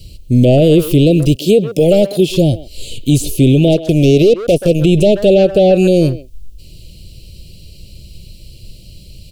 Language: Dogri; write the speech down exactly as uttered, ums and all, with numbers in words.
मैं ये फिल्म दिखिए बड़ा खुश हाँ। इस फिल्म च मेरे पसंदीदा कलाकार ने।